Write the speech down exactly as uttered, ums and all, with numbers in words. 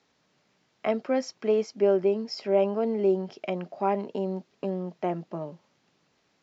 Empress Place Building Serangoon Link and Kwan Im Tng Temple